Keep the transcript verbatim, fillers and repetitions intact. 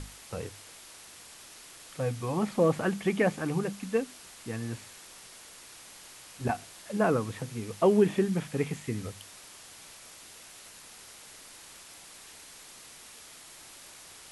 طيب. طيب بص، هو سؤال تريكي اساله لك كده يعني بس. لا لا لا، مش هتجيبه. اول فيلم في تاريخ السينما.